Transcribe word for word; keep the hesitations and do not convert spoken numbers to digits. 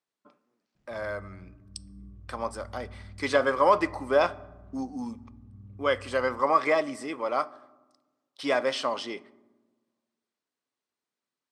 euh, comment dire, hey, que j'avais vraiment découvert ou, ou ouais, que j'avais vraiment réalisé, voilà, qui avait changé.